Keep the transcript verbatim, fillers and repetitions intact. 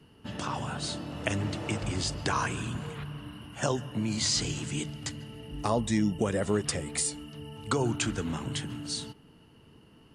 Powers, and it is dying. Help me save it. I'll do whatever it takes. Go to the mountains.